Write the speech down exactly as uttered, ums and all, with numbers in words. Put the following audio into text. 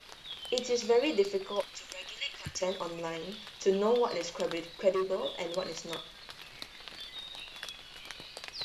It is very difficult to regulate content online to know what is credi- credible and what is not.